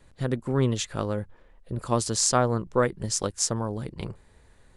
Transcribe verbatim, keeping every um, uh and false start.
had a greenish color and caused a silent brightness like summer lightning.